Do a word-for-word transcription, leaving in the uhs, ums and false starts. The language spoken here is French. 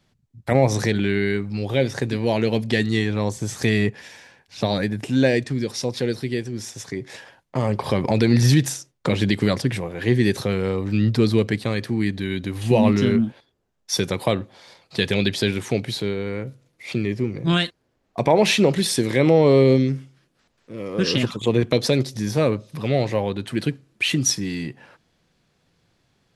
Vraiment, ce serait le... Mon rêve serait de voir l'Europe gagner. Genre, ce serait... Genre, et d'être là et tout, de ressentir le truc et tout, ce serait incroyable. En deux mille dix-huit, quand j'ai découvert le truc, j'aurais rêvé d'être euh, nid d'oiseau à Pékin et tout, et de, de voir le... Définitivement. C'est incroyable. Il y a tellement d'épisodes de fou en plus, euh, Chine et tout, mais... Ouais, Apparemment, Chine, en plus, c'est vraiment... Euh, peu euh, cher. sur des Papsan qui disaient ça, vraiment, genre, de tous les trucs, Chine, c'est...